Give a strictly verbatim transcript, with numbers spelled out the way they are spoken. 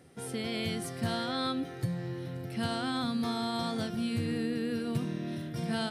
Says come, come all of you.